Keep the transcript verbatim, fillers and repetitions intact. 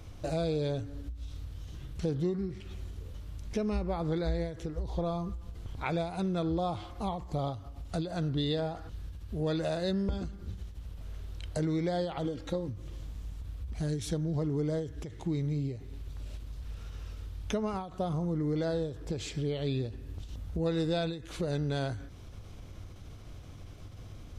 آية تدل كما بعض الآيات الأخرى على أن الله أعطى الأنبياء والآئمة الولاية على الكون، هي يسموها الولاية التكوينية، كما أعطاهم الولاية التشريعية. ولذلك فإن